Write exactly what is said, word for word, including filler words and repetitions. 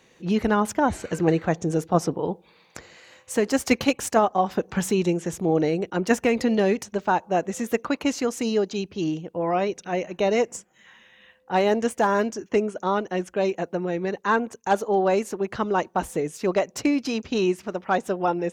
you can ask us as many questions as possible. So just to kickstart off at proceedings this morning, I'm just going to note the fact that this is the quickest you'll see your G P, all right? I, I get it. I understand things aren't as great at the moment. And as always, we come like buses. You'll get two G Ps for the price of one this